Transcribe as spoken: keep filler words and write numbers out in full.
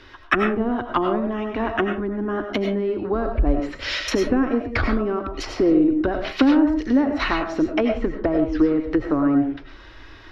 Anger, our own anger, anger in the ma- in the workplace. So that is coming up soon. But first, let's have some Ace of Base with the sign.